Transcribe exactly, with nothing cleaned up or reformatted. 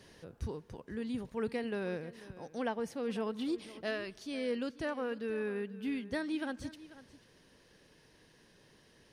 Pour, pour le livre pour lequel euh, on la reçoit aujourd'hui, euh, qui est l'auteur de, du, d'un livre intitulé